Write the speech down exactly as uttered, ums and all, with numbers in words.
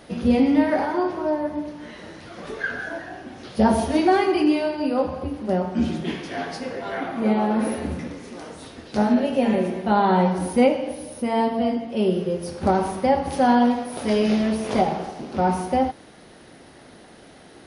Kinderarbeit. Just reminding you, you'll be, well. Yeah. From the beginning. Five, six, seven, eight. It's cross step side, sailor step. Cross step.